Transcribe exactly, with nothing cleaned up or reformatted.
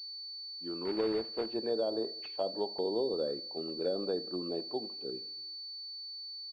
Junuloj estas ĝenerale sablokoloraj kun grandaj brunaj punktoj.